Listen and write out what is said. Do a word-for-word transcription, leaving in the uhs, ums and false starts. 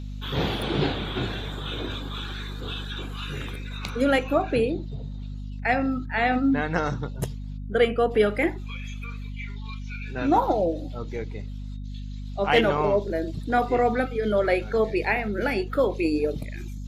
You like coffee? I'm I'm no no drink coffee, okay? No. no. Okay, okay. Okay, I no know. problem. No problem. You know, like coffee. I am like coffee, okay.